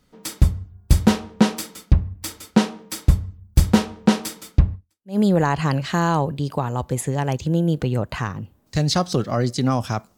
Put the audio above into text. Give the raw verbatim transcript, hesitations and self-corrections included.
ไม่มีเวลาทานข้าวดีกว่าเราไปซื้ออะไรที่ไม่มีประโยชน์ทานแทนชอบสูตรออริจินอลครับ